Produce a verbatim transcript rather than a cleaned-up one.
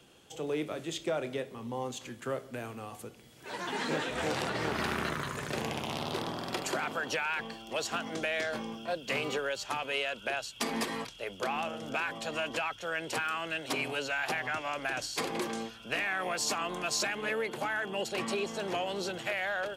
to leave. I just got to get my monster truck down off it. Trapper Jack was hunting bear, a dangerous hobby at best. They brought him back to the doctor in town, and he was a heck of a mess. There was some assembly required, mostly teeth and bones and hair.